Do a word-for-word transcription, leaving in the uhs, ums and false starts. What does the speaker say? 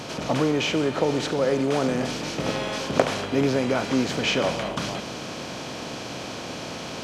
I bring this shoe that Kobe scored eighty-one in. Niggas ain't got these for sure.